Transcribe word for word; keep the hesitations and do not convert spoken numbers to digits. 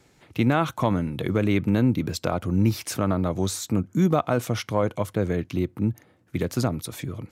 Die Nachkommen der Überlebenden, die bis dato nichts voneinander wussten und überall verstreut auf der Welt lebten, wieder zusammenzuführen.